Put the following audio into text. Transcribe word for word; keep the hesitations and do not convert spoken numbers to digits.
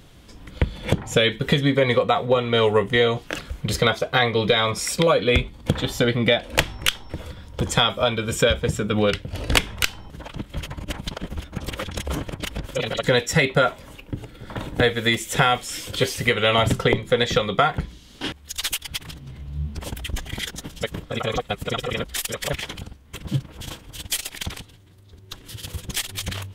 So because we've only got that one mil reveal, I'm just gonna have to angle down slightly just so we can get the tab under the surface of the wood. I'm gonna tape up over these tabs just to give it a nice clean finish on the back.